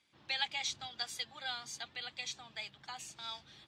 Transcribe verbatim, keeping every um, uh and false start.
pela questão da segurança, pela questão da educação.